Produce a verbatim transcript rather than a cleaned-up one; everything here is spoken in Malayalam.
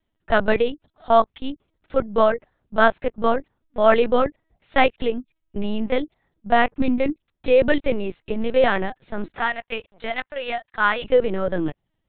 Kabaddi, hockey, football, basketball, volleyball, cycling, നീന്തൽ, ബാഡ്മിന്റൺ, ടേബിൾ ടെന്നീസ് എന്നിവയാണ് സംസ്ഥാനത്തെ ജനപ്രിയ കായിക വിനോദങ്ങൾ.